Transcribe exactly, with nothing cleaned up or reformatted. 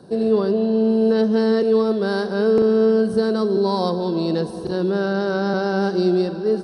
والنهار وما أنزل الله من السماء من رزق